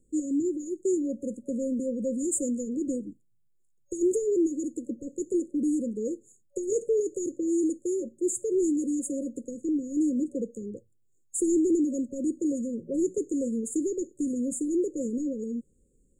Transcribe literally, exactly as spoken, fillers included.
என்னை வாழ்க்கை ஓட்டுறதுக்கு வேண்டிய உதவியை செஞ்சாங்க தேவி. தஞ்சாவூர் நகரத்துக்கு பக்கத்துல குடியிருந்து தலைக்குளத்தார் கோயிலுக்கு புஷ்ப கைங்கரியம் செய்யறதுக்காக மானியமும் கொடுத்தாங்க. சேந்தன மகன் படிப்புலையும் ஒழுக்கத்திலையும் சிவபக்தியிலையும் சிறந்த பையனா வளர்ந்து